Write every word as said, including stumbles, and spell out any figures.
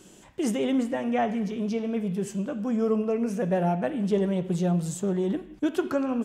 Biz de elimizden geldiğince inceleme videosunda bu yorumlarınızla beraber inceleme yapacağımızı söyleyelim. YouTube kanalımız